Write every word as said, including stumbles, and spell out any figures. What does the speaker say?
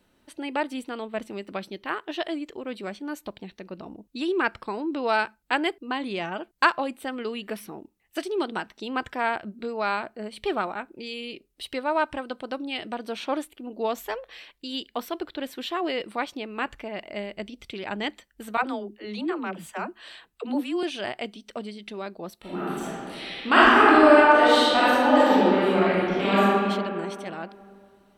Najbardziej znaną wersją jest właśnie ta, że Edith urodziła się na stopniach tego domu. Jej matką była Annette Maliard, a ojcem Louis Gasson. Zacznijmy od matki. Matka była, e, śpiewała i śpiewała prawdopodobnie bardzo szorstkim głosem i osoby, które słyszały właśnie matkę Edith, czyli Annette, zwaną Lina Marsa, mówiły, że Edith odziedziczyła głos po matce. Matka była też bardzo młoda, urodziła Edith, miała siedemnaście lat.